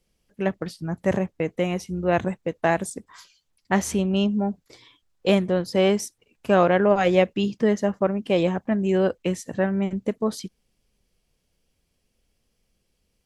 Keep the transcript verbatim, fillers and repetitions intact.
que las personas te respeten es sin duda respetarse a sí mismo. Entonces, que ahora lo hayas visto de esa forma y que hayas aprendido es realmente positivo.